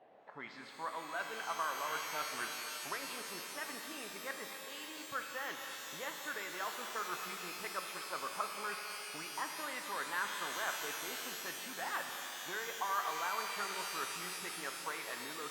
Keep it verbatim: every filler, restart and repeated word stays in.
Increases for eleven of our large customers, ranging from seventeen to get this eighty percent. Yesterday, they also started refusing pickups for several customers. We escalated to our national rep. They basically said, too bad. They are allowing terminals to refuse picking up freight at new locations.